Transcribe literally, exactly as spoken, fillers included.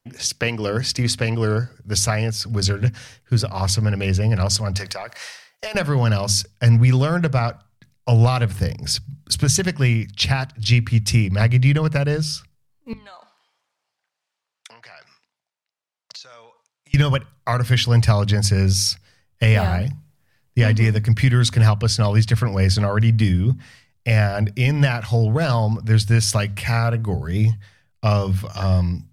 Spangler, Steve Spangler, the science wizard, who's awesome and amazing, and also on TikTok, and everyone else. And we learned about a lot of things, specifically Chat G P T. Maggie, do you know what that is? No. Okay. So you know what artificial intelligence is, A I, yeah. the mm-hmm. idea that computers can help us in all these different ways and already do. And in that whole realm, there's this like category of um,